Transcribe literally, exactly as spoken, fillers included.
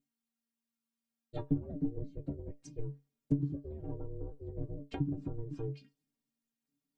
J'appelle la Bibliothèque de Lectio, soutenir l'amendement numéro quatre cent vingt-cinq.